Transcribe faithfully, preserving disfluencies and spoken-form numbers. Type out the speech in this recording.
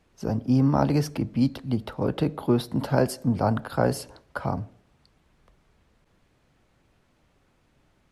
Sein ehemaliges Gebiet liegt heute größtenteils im Landkreis Cham.